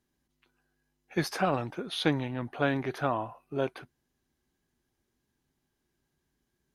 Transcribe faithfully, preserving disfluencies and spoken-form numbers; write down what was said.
His talent at singing and playing guitar led to